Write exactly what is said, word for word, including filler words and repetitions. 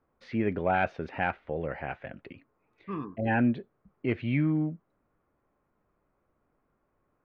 see the glass as half full or half empty. Hmm. And if you